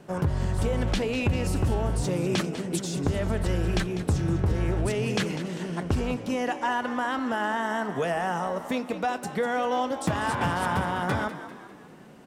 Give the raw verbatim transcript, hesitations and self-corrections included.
Getting paid is a forte, each and every day to play away. I can't get her out of my mind. Well, I think about the girl all the time.